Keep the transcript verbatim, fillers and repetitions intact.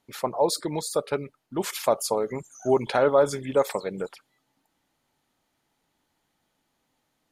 von ausgemusterten Luftfahrzeugen wurden teilweise wiederverwendet.